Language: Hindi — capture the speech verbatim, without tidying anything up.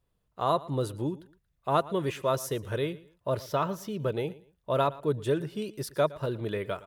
आप मज़बूत, आत्मविश्वास से भरे और साहसी बनें और आपको जल्द ही इसका फल मिलेगा।